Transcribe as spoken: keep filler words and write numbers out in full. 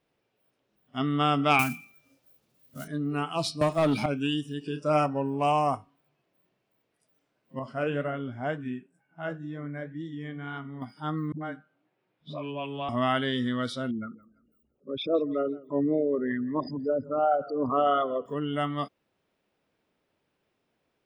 أما بعد، فإن أصدق الحديث كتاب الله، وخير الهدي هدي نبينا محمد صلى الله عليه وسلم، وشر الأمور محدثاتها، وكل محدثة